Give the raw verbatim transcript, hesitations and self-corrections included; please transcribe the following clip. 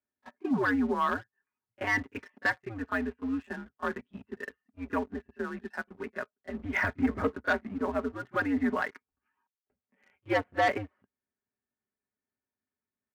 accepting where you are and expecting to find a solution are the key to this. You don't necessarily just have to wake up and be happy about the fact that you don't have as much money as you'd like. Yes, that is